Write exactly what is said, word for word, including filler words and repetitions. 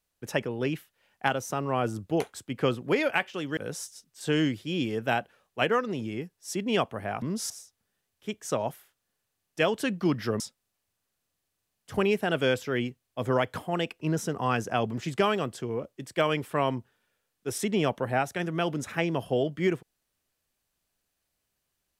take a leaf out of Sunrise's books, because we are actually risked to hear that later on in the year, Sydney Opera House kicks off Delta Goodrem's twentieth anniversary of her iconic Innocent Eyes album. She's going on tour. It's going from the Sydney Opera House, going to Melbourne's Hamer Hall. Beautiful.